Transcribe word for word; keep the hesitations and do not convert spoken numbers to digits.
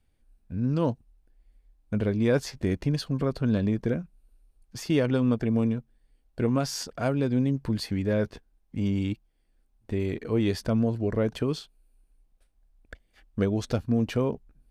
No. En realidad, si te detienes un rato en la letra, sí habla de un matrimonio, pero más habla de una impulsividad y de, oye, estamos borrachos, me gustas mucho,